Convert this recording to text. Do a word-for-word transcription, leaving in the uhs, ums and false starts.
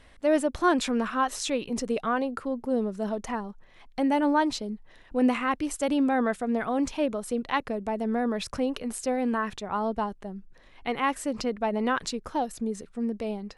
There was a plunge from the hot street into the awning cool gloom of the hotel, and then a luncheon, when the happy steady murmur from their own table seemed echoed by the murmurs clink and stir and laughter all about them, and accented by the not-too-close music from the band.